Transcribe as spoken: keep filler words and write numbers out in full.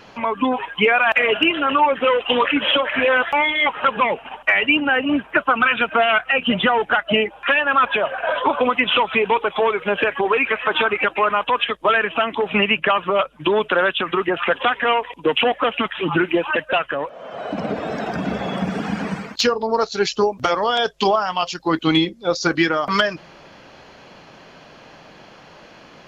موضوع زيارة قاعدين نوزع حكومتي الشوفية تفضل قاعدين قاعدين قسم رجفة أكيد جاو كاكي كان ماتشا حكومتي الشوفية боte полив не се повериха, спечелиха по една точка. Валери Санков не ви казва до утре вече в другия спектакъл, до по-късно в другия спектакъл. Черноморец срещу Берое, това е матча, който ни събира мен.